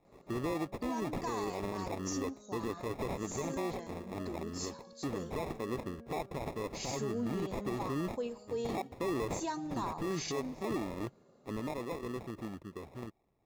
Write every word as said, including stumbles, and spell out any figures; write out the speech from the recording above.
冠盖满京华，斯人独憔悴。孰云往恢恢，将老身负。